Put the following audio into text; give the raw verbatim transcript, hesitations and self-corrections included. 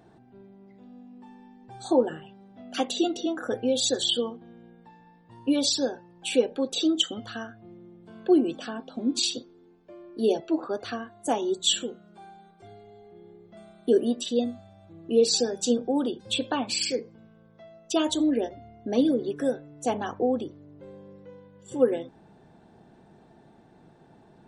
后来他天天和约瑟说，约瑟却不听从他，不与他同寝，也不和他在一处。有一天，约瑟进屋里去办事，家中人没有一个在那屋里。妇人